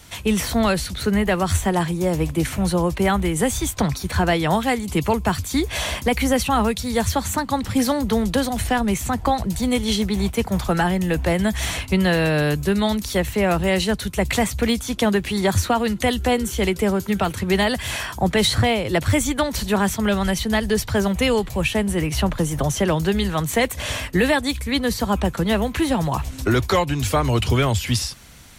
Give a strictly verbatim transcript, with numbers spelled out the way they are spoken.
Ils sont soupçonnés d'avoir salarié avec des fonds européens des assistants qui travaillaient en réalité pour le parti. L'accusation a requis hier soir cinq ans de prison, dont deux ans ferme et cinq ans d'inéligibilité contre Marine Le Pen. Une euh, demande qui a fait euh, réagir toute la classe politique hein, depuis hier soir. Une telle peine, si elle était retenue par le tribunal, empêcherait la présidente du Rassemblement national de se présenter aux prochaines élections présidentielles en deux mille vingt-sept. Le verdict, lui, ne sera pas connu avant plusieurs mois. Le corps d'une femme retrouvé en Suisse.